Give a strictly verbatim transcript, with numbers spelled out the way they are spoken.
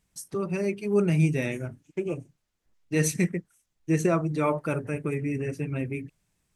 तो है कि वो नहीं जाएगा, ठीक है। जैसे जैसे अब जॉब करता है कोई भी, जैसे मैं भी